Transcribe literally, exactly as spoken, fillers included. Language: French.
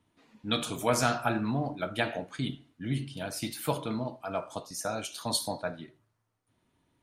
Notre voisin allemand l'a bien compris, lui qui incite fortement à l'apprentissage transfrontalier.